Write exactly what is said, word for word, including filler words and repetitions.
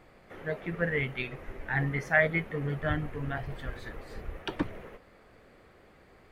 recuperated and decided to return to Massachusetts.